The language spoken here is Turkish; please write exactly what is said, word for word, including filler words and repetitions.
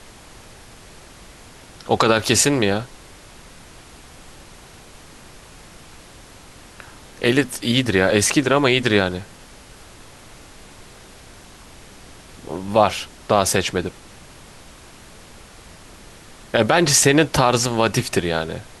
O kadar kesin mi ya? Elite iyidir ya. Eskidir ama iyidir yani. Var. Daha seçmedim. Ya bence senin tarzın Vadif'tir yani.